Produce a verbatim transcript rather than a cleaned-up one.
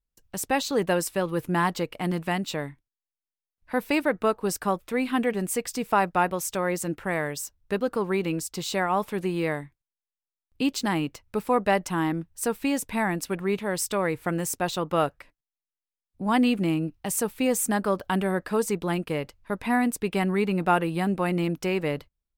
especially those filled with magic and adventure. Her favorite book was called three hundred sixty-five Bible Stories and Prayers, biblical readings to share all through the year. Each night, before bedtime, Sophia's parents would read her a story from this special book. One evening, as Sophia snuggled under her cozy blanket, her parents began reading about a young boy named David,